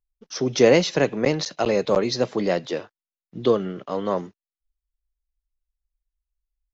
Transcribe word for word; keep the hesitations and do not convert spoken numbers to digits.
Suggereix fragments aleatoris de fullatge, d'on el nom.